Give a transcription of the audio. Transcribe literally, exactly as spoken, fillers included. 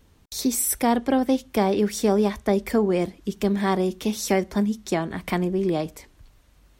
Llusga'r brawddegau yw lleoliadau cywir i gymharu celloedd planhigion ac anifeiliaid.